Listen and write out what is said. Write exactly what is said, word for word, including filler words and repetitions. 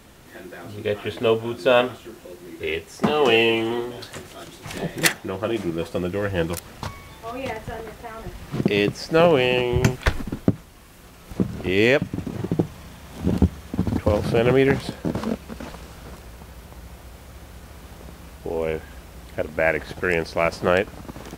You got your snow boots on? It's snowing. No honeydew list on the door handle. Oh yeah, it's on your counter. It's snowing. Yep. twelve centimeters. Boy, had a bad experience last night.